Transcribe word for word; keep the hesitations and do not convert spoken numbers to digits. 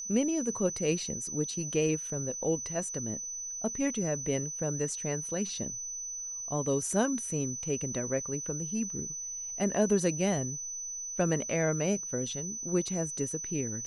Many of the quotations which he gave from the Old Testament appear to have been from this translation, although some seem taken directly from the Hebrew, and others again from an Aramaic version which has disappeared.